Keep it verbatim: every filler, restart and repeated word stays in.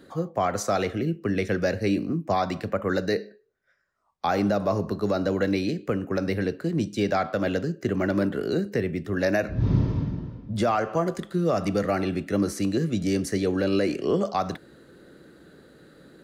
பாடசாலைகளில் பிள்ளைகள் வருகையும் பாதிக்கப்பட்டுள்ளது. ஐந்தாம் வகுப்புக்கு வந்தவுடனேயே பெண் குழந்தைகளுக்கு நிச்சயதார்த்தம் அல்லது திருமணம் என்று தெரிவித்துள்ளனர். யாழ்ப்பாணத்திற்கு அதிபர் ரணில் விக்ரமசிங்கே விஜயம் செய்ய உள்ள நிலையில் அதற்கு